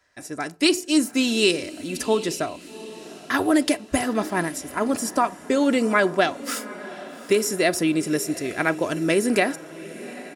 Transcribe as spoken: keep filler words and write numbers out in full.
And so like, this is the year you told yourself, I want to get better with my finances. I want to start building my wealth. This is the episode you need to listen to. And I've got an amazing guest.